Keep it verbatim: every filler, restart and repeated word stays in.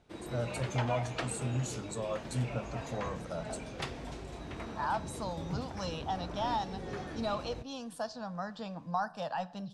that technological solutions are deep at the core of that. Absolutely. And again, you know, it being such an emerging market, I've been